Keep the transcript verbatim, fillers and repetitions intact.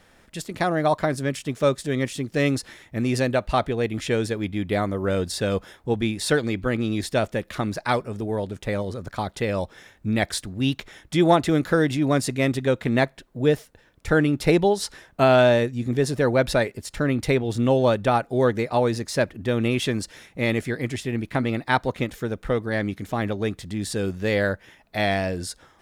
just encountering all kinds of interesting folks doing interesting things, and these end up populating shows that we do down the road. So we'll be certainly bringing you stuff that comes out of the world of Tales of the Cocktail next week. Do want to encourage you once again to go connect with Turning Tables. Uh, you can visit their website. It's turning tables nola dot org. They always accept donations. And if you're interested in becoming an applicant for the program, you can find a link to do so there as